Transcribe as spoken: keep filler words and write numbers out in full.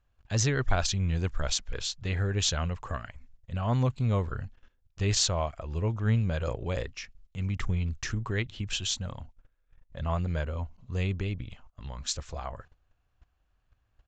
As they were passing near the precipice they heard a sound of crying, and on looking over they saw a little green meadow wedged in between two great heaps of snow, and on the meadow lay a baby amongst the flowers.